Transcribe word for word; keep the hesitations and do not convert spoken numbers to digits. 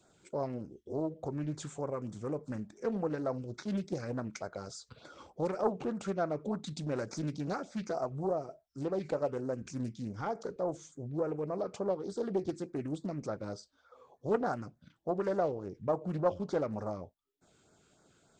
tswang ho community forum development e mmolelang mo clinic ha ena motlakase hore a utlwe ntho ena ko titimela clinic ha fitla a bua le ba ikarabellang clinicing ha qeta ho bua le bona la thola hore e se le beketse pedi ho sena motlakase honana ho bolela hore bakudi ba khutlela morao